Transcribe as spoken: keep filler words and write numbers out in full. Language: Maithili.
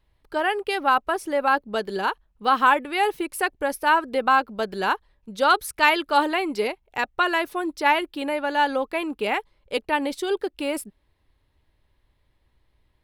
उपकरण के वापस लेबाक बदला वा हार्डवेयर फिक्सक प्रस्ताव देबाक बदला जॉब्स काल्हि कहलनि जे एप्पल आईफोन चारि कीनयवला लोकनिकेँ एकटा निःशुल्क केस